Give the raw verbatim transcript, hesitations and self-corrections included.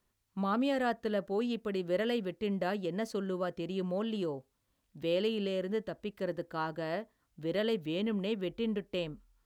மாமியாராத்துல போய் இப்படி விரலை வெட்டிண்டா என்ன சொல்லுவா தெரியுமோல்லியோ, வேலையிலேர்ந்து தப்பிக்கறதுக்காக விரலை வேணும்னே வெட்டிண்டுட்டேம்.